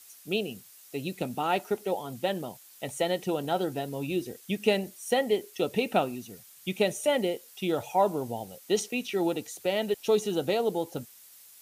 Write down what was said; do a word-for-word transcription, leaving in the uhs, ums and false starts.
meaning that you can buy crypto on Venmo and send it to another Venmo user. You can send it to a PayPal user. You can send it to your hardware wallet. This feature would expand the choices available to